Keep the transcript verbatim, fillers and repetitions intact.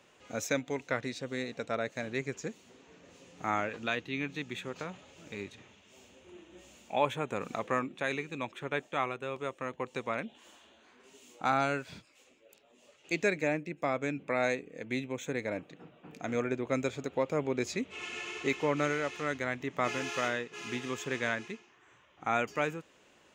Sample কাঠ হিসাবে এটা তারা এখানে রেখেছে। আর লাইটিংয়ের যে বিষয়টা এই যে অসাধারণ, আপনারা চাইলে কিন্তু নকশাটা একটু আলাদাভাবে আপনারা করতে পারেন। আর এটার গ্যারান্টি পাবেন প্রায় বিশ বছরের গ্যারান্টি। আমি অলরেডি দোকানদারের সাথে কথা বলেছি, এই কর্নারের আপনারা গ্যারান্টি পাবেন প্রায় বিশ বছরের গ্যারান্টি। আর প্রাইস